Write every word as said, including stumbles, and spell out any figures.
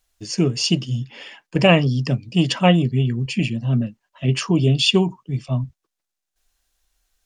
紫色西迪不但以等地差异为由拒绝他们，还出言羞辱对方。